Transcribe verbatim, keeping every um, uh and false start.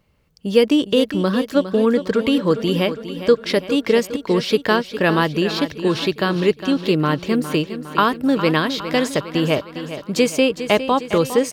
यदि एक महत्वपूर्ण त्रुटि होती है तो क्षतिग्रस्त कोशिका क्रमादेशित कोशिका मृत्यु के माध्यम से आत्म विनाश कर सकती है, जिसे एपोप्टोसिस